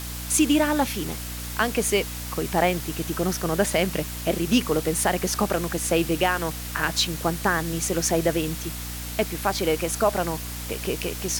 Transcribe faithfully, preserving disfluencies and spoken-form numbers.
Si dirà alla fine, anche se, coi parenti che ti conoscono da sempre, è ridicolo pensare che scoprano che sei vegano a cinquanta anni se lo sei da venti. È più facile che scoprano che, che, che, che